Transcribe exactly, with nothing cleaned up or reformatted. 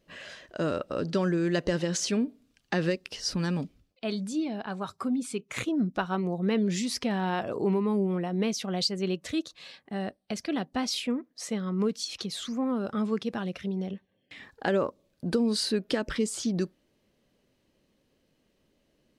euh, dans le, la perversion avec son amant. Elle dit avoir commis ces crimes par amour, même jusqu'au moment où on la met sur la chaise électrique. Euh, est-ce que la passion, c'est un motif qui est souvent euh, invoqué par les criminels ? Alors, dans ce cas précis de